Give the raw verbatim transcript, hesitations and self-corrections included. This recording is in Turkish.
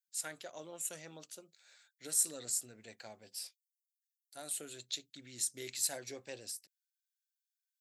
sanki Alonso Hamilton Russell arasında bir rekabetten söz edecek gibiyiz. Belki Sergio Perez.